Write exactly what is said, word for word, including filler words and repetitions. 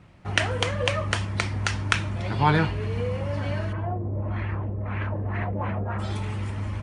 พ่อเร็ว